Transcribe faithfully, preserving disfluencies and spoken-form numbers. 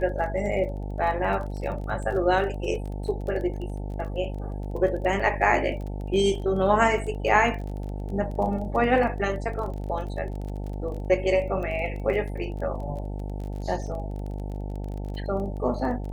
pero trates de buscar la opción más saludable, que es súper difícil también, porque tú estás en la calle y tú no vas a decir que ay, nos pongo un pollo a la plancha con concha, tú te quieres comer pollo frito, o sea, son, son cosas